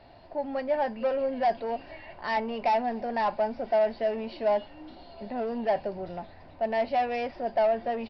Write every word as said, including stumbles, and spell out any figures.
खूप म्हणजे हतबल होऊन जातो आणि काय म्हणतो ना आपण स्वतःवरचा विश्वास ढळून जातो पूर्ण. पण अशा वेळेस स्वतःवरचा